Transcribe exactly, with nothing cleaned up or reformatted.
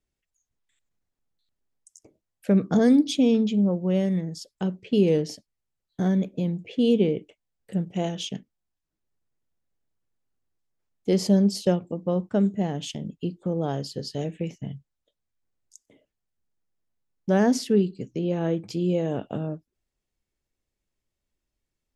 From unchanging awareness appears unimpeded compassion. This unstoppable compassion equalizes everything. Last week, the idea of